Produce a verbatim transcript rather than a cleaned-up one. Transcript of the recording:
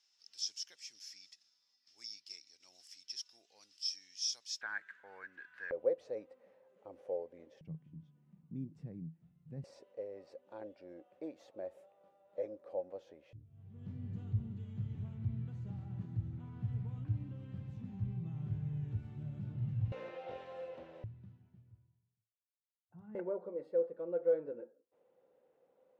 the subscription feed where you get your normal feed. Just go on to Substack on the website and follow the instructions. Meantime, this is Andrew H. Smith in Conversation. Hi, welcome to Celtic Underground in it.